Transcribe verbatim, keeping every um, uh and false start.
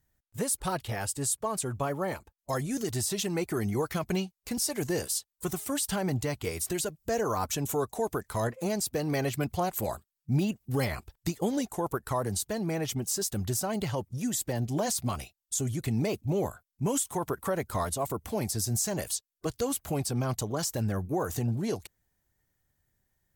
This podcast is sponsored by Ramp. Are you the decision maker in your company? Consider this. For the first time in decades, there's a better option for a corporate card and spend management platform. Meet Ramp, the only corporate card and spend management system designed to help you spend less money so you can make more. Most corporate credit cards offer points as incentives, but those points amount to less than their worth in real